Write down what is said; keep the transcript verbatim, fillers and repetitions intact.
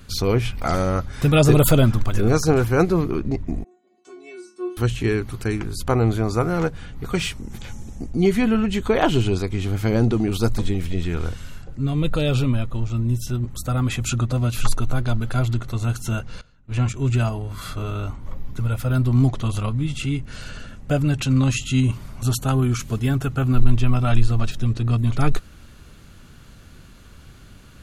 coś, a... Tym razem referendum, panie. Tym razem referendum, nie, to nie jest właściwie tutaj z panem związane, ale jakoś niewielu ludzi kojarzy, że jest jakieś referendum już za tydzień w niedzielę. No my kojarzymy jako urzędnicy, staramy się przygotować wszystko tak, aby każdy, kto zechce wziąć udział w tym referendum, mógł to zrobić i pewne czynności zostały już podjęte, pewne będziemy realizować w tym tygodniu tak,